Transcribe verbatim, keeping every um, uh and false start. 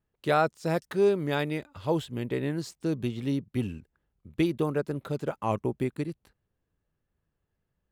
کیٛاہ ژٕ ہٮ۪کہٕ میٲنہِ ہاوُس مینٹینَنس تہٕ بِجلی بِل بییٚہِ دۄن رٮ۪تن خٲطرٕ آٹو پے کٔرِتھ؟